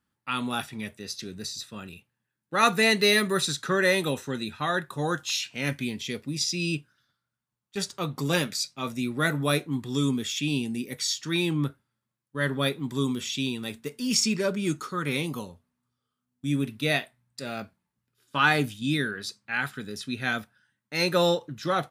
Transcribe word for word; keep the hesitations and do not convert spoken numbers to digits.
I'm laughing at this too. This is funny. Rob Van Dam versus Kurt Angle for the Hardcore Championship. We see just a glimpse of the red, white, and blue machine, the extreme red, white, and blue machine, like the E C W Kurt Angle we would get uh, five years after this. We have Angle drop